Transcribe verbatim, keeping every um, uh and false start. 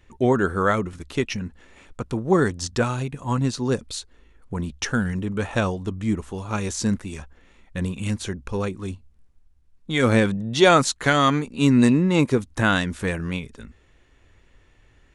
order her out of the kitchen, but the words died on his lips when he turned and beheld the beautiful Hyacinthia, and he answered politely, "You have just come in the nick of time, fair maiden."